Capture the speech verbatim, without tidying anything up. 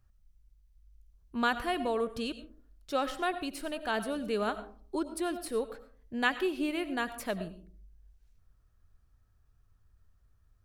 মাথায় বড় টিপ, চশমার পিছনে কাজল দেওয়া, উজ্জ্বল চোখ, নাকে হীরের নাকছাবি।